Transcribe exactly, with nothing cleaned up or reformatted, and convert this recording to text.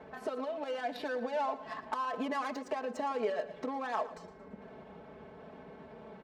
Absolutely, I sure will. Uh, you know, I just got to tell you, throughout